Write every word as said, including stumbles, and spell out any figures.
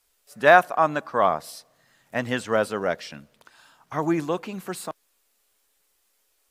death on the cross, and his resurrection. Are we looking for something